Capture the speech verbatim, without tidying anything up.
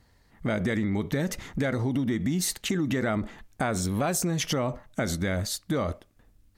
و در این مدت در حدود بیست کیلوگرم از وزنش را از دست داد.